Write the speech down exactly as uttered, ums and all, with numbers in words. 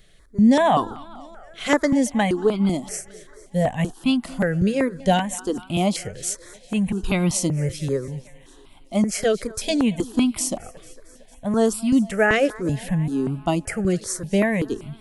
No, heaven is my witness that I think her mere dust and ashes in comparison with you, and shall continue to think so, unless you drive me from you by too much severity.